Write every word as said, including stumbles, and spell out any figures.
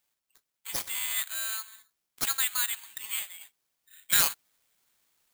este uh, cea mai mare mângâiere. Da.